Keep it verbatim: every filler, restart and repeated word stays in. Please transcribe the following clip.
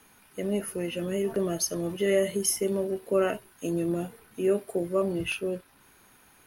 yamwifurije amahirwe masa mubyo yahisemo gukora nyuma yo kuva mwishuri